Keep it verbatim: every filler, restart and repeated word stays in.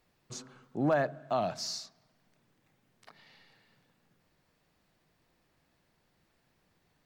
let us.